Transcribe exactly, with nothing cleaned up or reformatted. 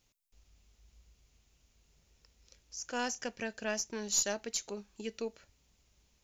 сказка про красную шапочку ютуб